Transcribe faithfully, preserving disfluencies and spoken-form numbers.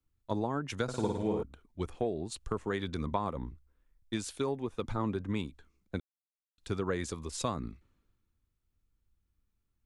A large vessel of wood, with holes perforated in the bottom, is filled with the pounded meat and to the rays of the sun.